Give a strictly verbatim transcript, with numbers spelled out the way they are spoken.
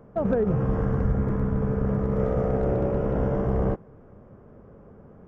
Nothing.